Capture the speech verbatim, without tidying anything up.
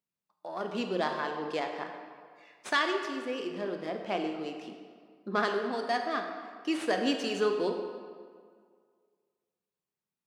और भी बुरा हाल हो गया था। सारी चीजें इधर उधर फैली हुई थी। मालूम होता था कि सभी चीजों को